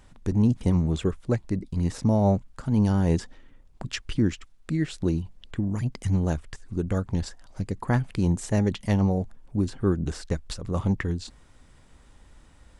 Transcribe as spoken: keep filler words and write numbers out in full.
Beneath him was reflected in his small, cunning eyes, which pierced fiercely to right and left through the darkness like a crafty and savage animal who has heard the steps of the hunters.